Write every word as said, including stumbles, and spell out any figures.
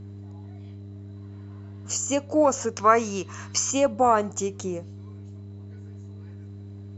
все косы твои все бантики